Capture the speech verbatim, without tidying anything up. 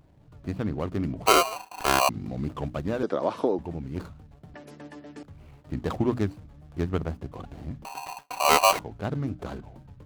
Piensan igual que mi mujer, como mi compañera de trabajo o como mi hija. Y te juro que es, que es verdad este corte, ¿eh? Carmen Calvo.